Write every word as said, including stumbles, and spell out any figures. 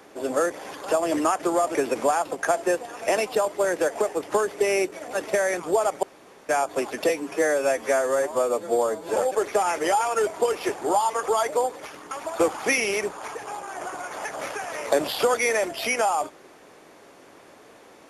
And hurt, telling him not to rub it because the glass will cut this. N H L players are equipped with first aid. Sanitarians, what a athletes are taking care of that guy right by the boards. Overtime, the Islanders push it. Robert Reichel, the feed, and Sergei Nemchinov.